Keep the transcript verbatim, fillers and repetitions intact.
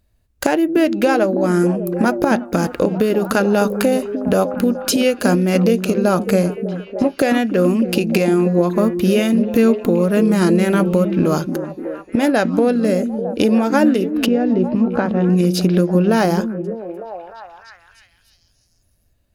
Kadi bed gala wang mapatpat obedo ka lokke dok pud tye ka medde ki lokke mukene dong ki gengo woko pien pe opore me anena bot lwak me labole i mwaka lip ki alip mukat angec i lobo Ulaya